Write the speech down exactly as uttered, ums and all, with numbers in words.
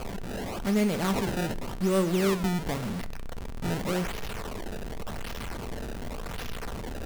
And then it also says, your will be done on earth